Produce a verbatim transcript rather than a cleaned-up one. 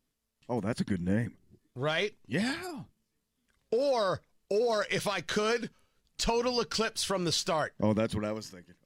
Oh, that's a good name. Right? Yeah. Or, or if I could, total eclipse from the start. Oh, that's what I was thinking.